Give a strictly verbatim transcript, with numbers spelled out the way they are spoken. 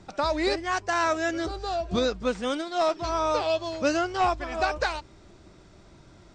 Natal e... Natal, ano novo. Ano novo. Ano novo. Ano novo.